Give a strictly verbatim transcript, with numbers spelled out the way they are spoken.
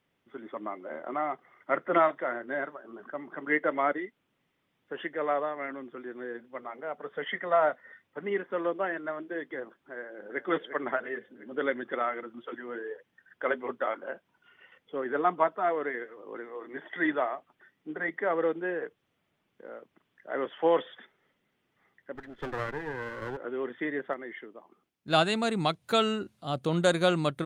சொல்லி சொன்னாங்க. ஆனா அடுத்த நாள் நேரம் கம்ப்ளீட்டா மாறி சசிகலா தான் வேணும்னு சொல்லி இது பண்ணாங்க. அப்புறம் சசிகலா பன்னீர்செல்வம் தான் என்னை வந்து ரெக்வெஸ்ட் பண்ணாரு முதலமைச்சர் ஆகிறதுன்னு சொல்லி ஒரு கலைப்பு விட்டாங்க. ஸோ இதெல்லாம் பார்த்தா ஒரு ஒரு மிஸ்ட்ரி தான். இன்றைக்கு அவர் வந்து ஐ வாஸ் ஃபோர்ஸ்ட் அப்படின்னு சொல்றாரு. அது ஒரு சீரியஸான இஷ்யூ தான். இல்லை, அதே மாதிரி மக்கள், தொண்டர்கள் மற்றும்